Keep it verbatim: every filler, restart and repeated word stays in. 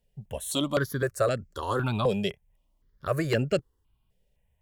బస్సుల పరిస్థితి చాలా దారుణంగా ఉంది. అవి ఎంత